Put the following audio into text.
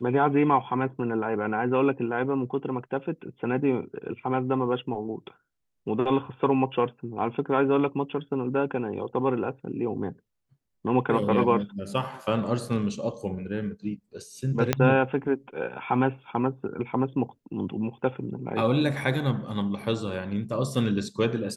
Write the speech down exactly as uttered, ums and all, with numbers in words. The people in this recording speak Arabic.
ما دي عزيمة وحماس من اللعيبة. أنا عايز أقول لك اللعيبة من كتر ما اكتفت السنة دي الحماس ده ما بقاش موجود، وده اللي خسرهم ماتش أرسنال. على فكرة عايز أقول لك ماتش أرسنال ده كان يعتبر الأسهل ليهم، يعني إن هم كانوا خرجوا أرسنال. هو صح فعلا ارسنال مش اقوى من ريال مدريد، بس انت بس ريال مدريد. هي فكرة آه، حماس حماس الحماس مخ- مختفي من اللعيبة. هقول لك حاجه انا انا ملاحظها، يعني انت اصلا السكواد